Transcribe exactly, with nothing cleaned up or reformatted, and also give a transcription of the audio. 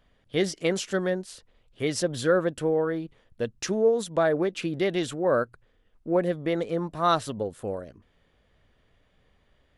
His instruments, his observatory, the tools by which he did his work would have been impossible for him.